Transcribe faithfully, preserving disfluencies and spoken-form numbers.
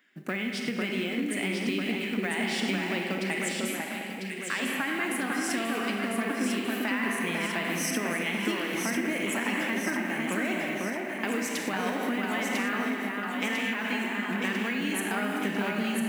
Branch Davidians and David Koresh in Waco, Texas. I find myself so incredibly fascinated by this story. I think part of it is that I kind of remember it. I was twelve when it went down, and I have these memories of the buildings